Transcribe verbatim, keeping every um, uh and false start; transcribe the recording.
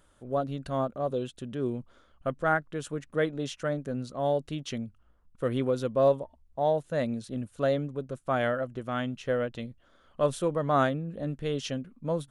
what he taught others to do, a practice which greatly strengthens all teaching, for he was above all things inflamed with the fire of divine charity, of sober mind and patient, most